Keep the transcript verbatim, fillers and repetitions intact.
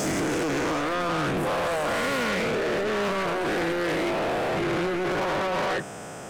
Run for me!